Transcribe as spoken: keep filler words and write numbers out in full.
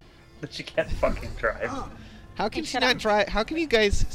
But she can't fucking drive. How can she not drive? How can you guys